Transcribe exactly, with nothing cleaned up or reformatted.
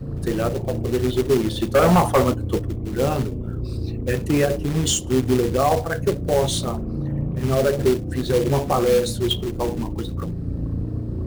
telhado para poder resolver isso. Então é uma forma que eu estou procurando, é ter aqui um estudo legal para que eu possa, na hora que eu fizer alguma palestra ou explicar alguma coisa para